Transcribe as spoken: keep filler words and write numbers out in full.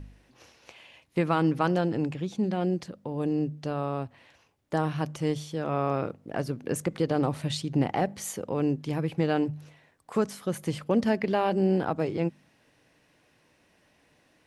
Wir waren wandern in Griechenland und äh, da hatte ich, äh, also es gibt ja dann auch verschiedene Apps und die habe ich mir dann kurzfristig runtergeladen, aber irgendwie